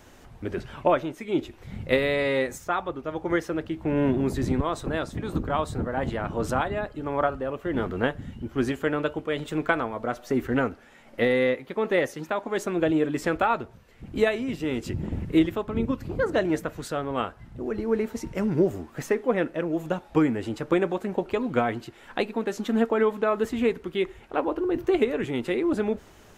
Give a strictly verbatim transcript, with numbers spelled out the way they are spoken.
Meu Deus. Ó, gente, seguinte, é, sábado eu tava conversando aqui com uns vizinhos nossos, né, os filhos do Krause, na verdade, a Rosália e o namorado dela, o Fernando, né, inclusive o Fernando acompanha a gente no canal, um abraço pra você aí, Fernando. É, o que acontece? A gente tava conversando no galinheiro ali sentado, e aí, gente, ele falou pra mim, Guto, o que, que as galinhas tá fuçando lá? Eu olhei, olhei e falei assim, é um ovo, eu saí correndo, era um ovo da Paina, gente, a Paina bota em qualquer lugar, gente. Aí o que acontece? A gente não recolhe o ovo dela desse jeito, porque ela bota no meio do terreiro, gente, aí os emu